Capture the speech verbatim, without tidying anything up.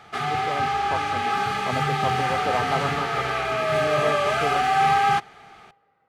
অনেকে শখের বসে রান্না বান্না করে।